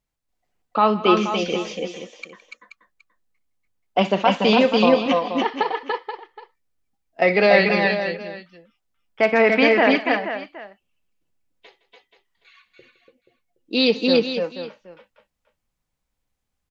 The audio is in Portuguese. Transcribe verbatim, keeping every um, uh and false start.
Qual destes? Esta é facinho, pô. É grande. É grande. Quer que eu repita? Quer que eu repita? Isso. Isso. Isso.